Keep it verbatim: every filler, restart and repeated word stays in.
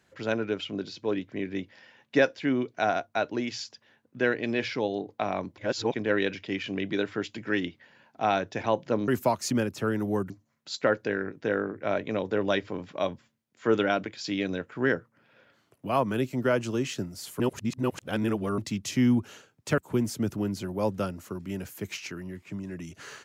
representatives from the disability community get through uh, at least their initial um, secondary education, maybe their first degree, uh, to help them. Very Fox Humanitarian Award. Start their their uh, you know their life of of further advocacy in their career. Wow, many congratulations for and in a warranty to Tara Quinn Smith Windsor. Well done for being a fixture in your community.